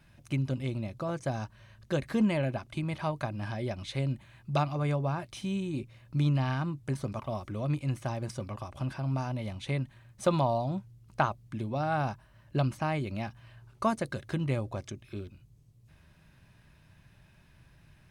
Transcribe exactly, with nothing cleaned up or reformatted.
กินตนเองเนี่ยก็จะเกิดขึ้นในระดับที่ไม่เท่ากันนะฮะอย่างเช่นบางอวัยวะที่มีน้ำเป็นส่วนประกอบหรือว่ามีเอนไซม์เป็นส่วนประกอบค่อนข้างมากเนี่ยอย่างเช่นสมองตับหรือว่าลำไส้อย่างเงี้ยก็จะเกิดขึ้นเร็วกว่าจุดอื่น